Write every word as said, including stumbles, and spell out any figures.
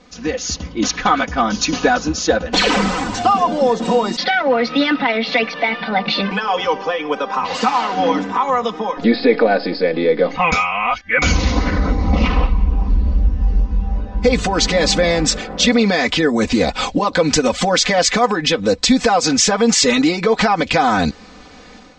This is Comic-Con two thousand seven. Star Wars toys. Star Wars, The Empire Strikes Back collection. Now you're playing with the power. Star Wars, Power of the Force. You stay classy, San Diego. Aw, yep. Hey, ForceCast fans, Jimmy Mack here with you. Welcome to the ForceCast coverage of the two thousand seven San Diego Comic-Con.